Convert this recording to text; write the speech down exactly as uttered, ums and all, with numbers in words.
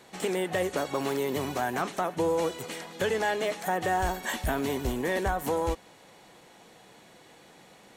Kimedai baba mwenye nyumba nampa bodi, doli na nekada na mimi nwe na vo.